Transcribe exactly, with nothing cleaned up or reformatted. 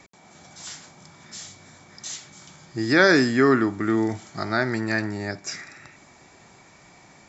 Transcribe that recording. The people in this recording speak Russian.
я ее люблю она меня нет